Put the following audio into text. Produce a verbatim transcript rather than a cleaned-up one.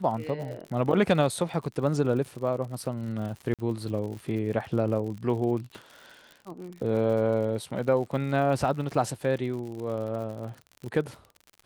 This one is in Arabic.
طبعا طبعا، ما انا بقول لك انا الصبح كنت بنزل الف بقى، اروح مثلا ثري بولز لو في رحله، لو البلو هول أم. آه، اسمه ايه ده، وكنا ساعات بنطلع سفاري و... آه، وكده.